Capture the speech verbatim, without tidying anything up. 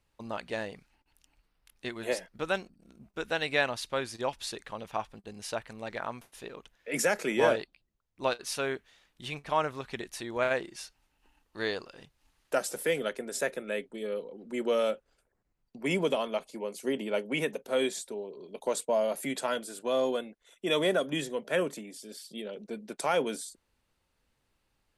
on that game. It was, yeah. but then, but then again, I suppose the opposite kind of happened in the second leg at Anfield. Exactly, yeah. Like, like so, you can kind of look at it two ways, really. That's the thing. Like in the second leg, we were, we were, we were the unlucky ones, really. Like we hit the post or the crossbar a few times as well, and you know we ended up losing on penalties. It's, you know, the the tie was